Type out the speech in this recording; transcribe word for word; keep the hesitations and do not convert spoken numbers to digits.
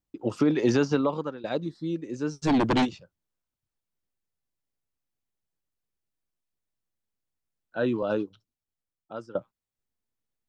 وفي الازاز الاخضر العادي، في الازاز اللي بريشه. ايوه ايوه. ازرق.